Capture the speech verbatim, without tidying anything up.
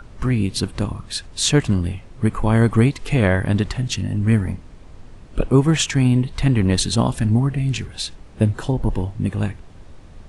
breeds of dogs certainly require great care and attention in rearing, but overstrained tenderness is often more dangerous than culpable neglect.